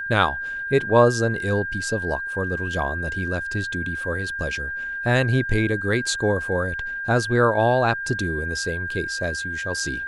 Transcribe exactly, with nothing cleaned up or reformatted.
Now, it was an ill piece of luck for Little John that he left his duty for his pleasure, and he paid a great score for it, as we are all apt to do in the same case, as you shall see.